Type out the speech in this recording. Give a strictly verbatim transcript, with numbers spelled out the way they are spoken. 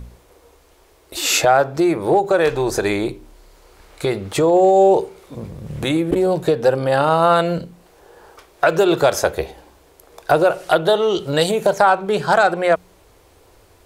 शादी वो करे दूसरी कि जो बीवियों के दरमियान अदल कर सके। अगर अदल नहीं कर सकता आदमी, हर आदमी